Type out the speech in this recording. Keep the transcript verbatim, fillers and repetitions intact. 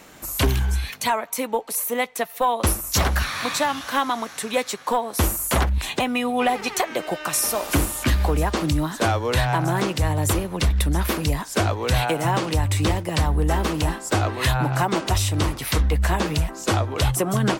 taratibu usilete force. Muchamu kama mutulia chikosi, emiula jitade kukasofu. Kulya kunywa amanyi galaze buli tunafuya era buli atuyagala we love ya mukama passion agifudde career ze mwana